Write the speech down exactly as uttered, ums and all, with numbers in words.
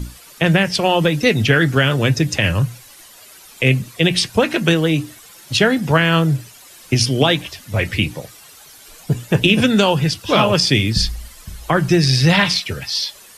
And that's all they did. And Jerry Brown went to town. And inexplicably, Jerry Brown is liked by people, even though his policies well, are disastrous.